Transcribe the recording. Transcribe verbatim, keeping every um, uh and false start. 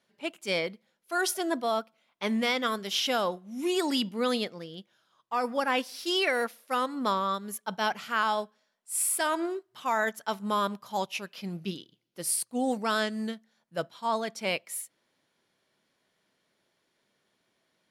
depicted first in the book and then on the show really brilliantly are what I hear from moms about how some parts of mom culture can be. The school run, the politics.